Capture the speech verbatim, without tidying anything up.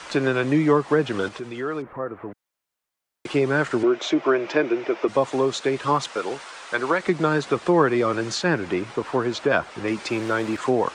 in a New York regiment in the early part of the war. He became afterward superintendent of the Buffalo State Hospital and a recognized authority on insanity before his death in eighteen ninety-four.